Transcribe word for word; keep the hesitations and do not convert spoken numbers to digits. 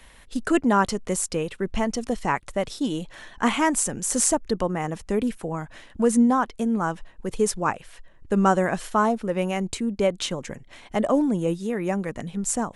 He could not at this date repent of the fact that he, a handsome, susceptible man of thirty-four, was not in love with his wife, the mother of five living and two dead children, and only a year younger than himself.